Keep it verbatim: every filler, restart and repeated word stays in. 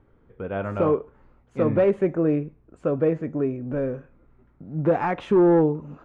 but I don't know. So, so In, basically, so basically, the the actual